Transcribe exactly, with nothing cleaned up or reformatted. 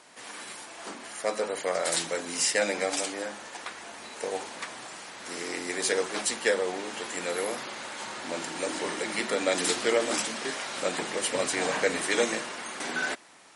fantatra fa mba nisy ihany angambany tao dia resaka politika raha ohatra tianareo mandrona baolina kitra na ny toerana na ny déplacement antsika makany ivelany